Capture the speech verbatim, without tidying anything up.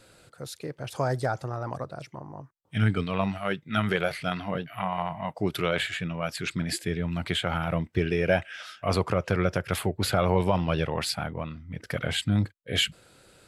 képest, ha egyáltalán lemaradásban van. Én úgy gondolom, hogy nem véletlen, hogy a, a Kulturális és Innovációs Minisztériumnak is a három pillére azokra a területekre fókuszál, ahol van Magyarországon mit keresnünk, és